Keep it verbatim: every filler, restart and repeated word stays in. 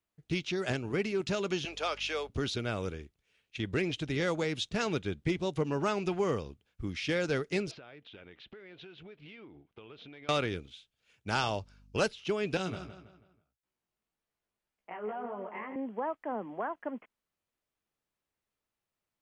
teacher, and radio television talk show personality. She brings to the airwaves talented people from around the world who share their insights and experiences with you, the listening audience. Now, let's join Donna. Hello and welcome. Welcome to